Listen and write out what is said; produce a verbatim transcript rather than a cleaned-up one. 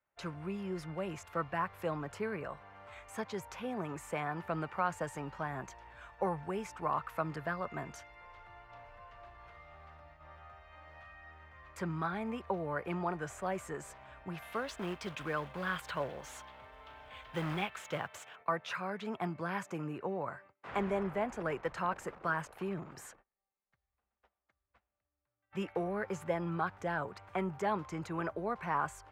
to reuse waste for backfill material, such as tailings sand from the processing plant or waste rock from development, to mine the ore in one of the slices, we first need to drill blast holes. The next steps are charging and blasting the ore, and then ventilate the toxic blast fumes. The ore is then mucked out and dumped into an ore pass